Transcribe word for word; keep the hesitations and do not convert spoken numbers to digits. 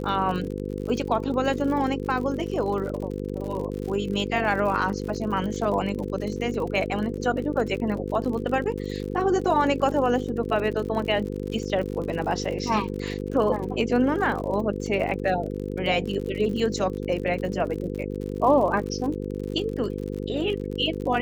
আম ওই যে কথা বলার জন্য অনেক পাগল দেখে ওর ও ও ওই মেয়েটার আরো আশপাশের মানুষরাও অনেক উপদেশ দেয় যে ওকে এমন একটা জবে ঢুকাও যেখানে ও কথা বলতে পারবে। তাহলে তো অনেক কথা বলার সুযোগ পাবে। তো তোমাকে আর ডিস্টার্ব করবে না বাসায় এসে। হ্যাঁ, তো হ্যাঁ, হ্যাঁ। এজন্য না ও হচ্ছে একটা রেডিও রেডিও জকি টাইপের একটা জবে ঢুকে। ও আচ্ছা। কিন্তু এর এরপরে